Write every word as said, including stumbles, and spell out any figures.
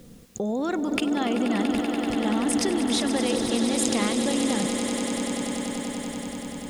Over booking ആയതിനാൽ last നിമിഷം വരെ എന്നെ സ്റ്റാൻഡ് ബൈയിലാണ്.